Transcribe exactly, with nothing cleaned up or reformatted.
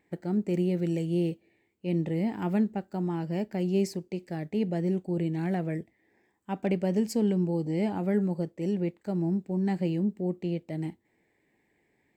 பக்கம் தெரியவில்லையே என்று அவன் பக்கமாக கையை சுட்டிக்காட்டி பதில் கூறினாள் அவள். அப்படி பதில் சொல்லும்போது அவள் முகத்தில் வெட்கமும் புன்னகையும் போட்டியிட்டன.